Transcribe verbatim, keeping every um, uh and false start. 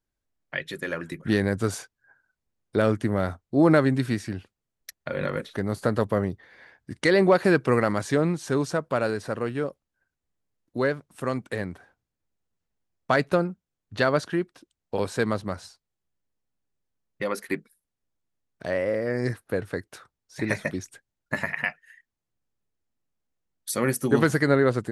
Ahí, échate la última. Bien, entonces, la última. Una bien difícil, A ver, a ver. que no es tanto para mí. ¿Qué lenguaje de programación se usa para desarrollo web front-end? ¿Python, JavaScript o C++? JavaScript. Eh, perfecto. Sí lo supiste. Sobre Yo estuvo. pensé que no lo ibas a